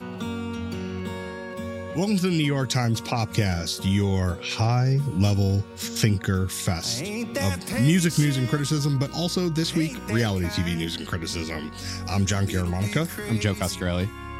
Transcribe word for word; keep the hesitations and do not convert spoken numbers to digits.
Welcome to the New York Times Popcast, your high-level thinker fest of music news and criticism, but also this week, reality T V news and criticism. I'm John Caramonico. I'm Joe Coscarelli.